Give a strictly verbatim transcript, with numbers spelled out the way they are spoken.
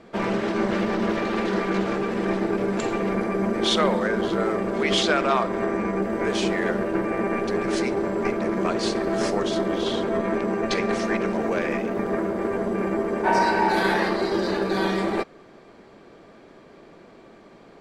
So, as uh, we set out this year to defeat the divisive forces, take freedom away.